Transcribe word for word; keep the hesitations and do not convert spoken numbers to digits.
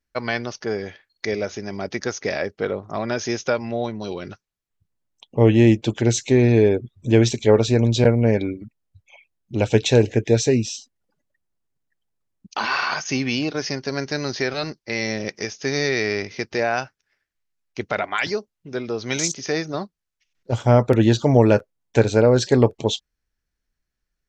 menos que, que las cinemáticas que hay, pero aún así está muy, muy bueno. Oye, ¿y tú crees que ya viste que ahora sí anunciaron el, la fecha del G T A seis? Ah, sí, vi, recientemente anunciaron eh, este G T A que para mayo del dos mil veintiséis, ¿no? Ajá, pero ya es como la tercera vez que lo pos...